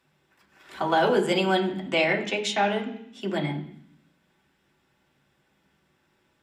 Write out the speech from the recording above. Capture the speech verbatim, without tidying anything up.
"Hello, is anyone there?" Jake shouted. He went in.